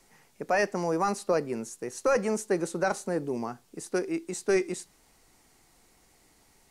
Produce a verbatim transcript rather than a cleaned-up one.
И поэтому Иван сто одиннадцатый. сто одиннадцатая Государственная Дума. И сто, и, и сто, и...